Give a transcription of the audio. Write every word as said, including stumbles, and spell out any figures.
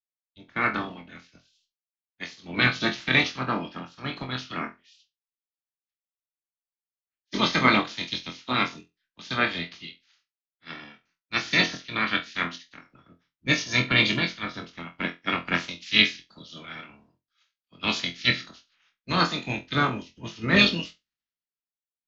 em cada uma dessas desses momentos é diferente uma da outra, elas são incomensuráveis. Se você vai olhar o que os cientistas fazem, você vai ver que ah, nas ciências que nós já dissemos que tá, nesses empreendimentos que nós dissemos que eram, pré, eram pré-científicos ou eram ou não científicos, nós encontramos os mesmos